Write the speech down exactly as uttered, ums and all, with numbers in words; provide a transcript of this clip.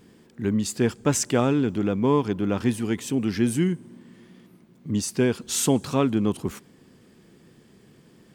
le mystère pascal de la mort et de la résurrection de Jésus, mystère central de notre foi.